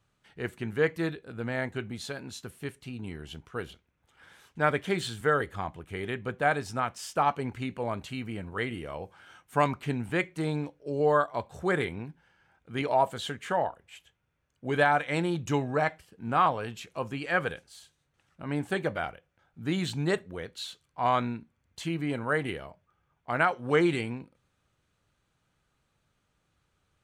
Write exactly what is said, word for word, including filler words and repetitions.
If convicted, the man could be sentenced to fifteen years in prison. Now, the case is very complicated, but that is not stopping people on T V and radio from convicting or acquitting the officer charged without any direct knowledge of the evidence. I mean, think about it. These nitwits on T V and radio are not waiting